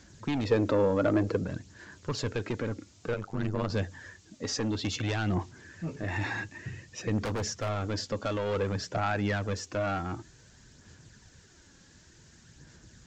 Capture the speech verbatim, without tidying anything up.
Qui mi sento veramente bene, forse perché per, per alcune cose, essendo siciliano, eh, sento questa, questo calore, quest'aria, questa